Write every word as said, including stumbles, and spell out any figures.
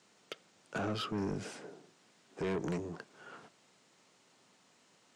As with the opening